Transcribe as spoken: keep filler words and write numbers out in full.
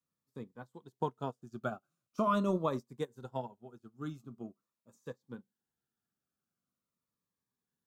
thing. That's what this podcast is about. Trying always to get to the heart of what is a reasonable assessment